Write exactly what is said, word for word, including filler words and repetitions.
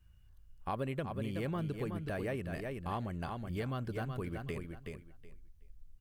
அவனிடம் நீ ஏமாந்து போய்விட்டாயா என்ன? ஆம் அண்ணா, ஏமாந்துதான் போய்விட்டேன்.